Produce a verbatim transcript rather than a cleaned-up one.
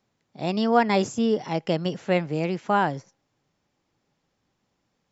anyone I see I can make friend very fast